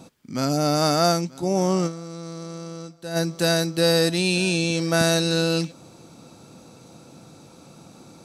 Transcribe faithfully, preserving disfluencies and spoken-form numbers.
ما كنت تدري ما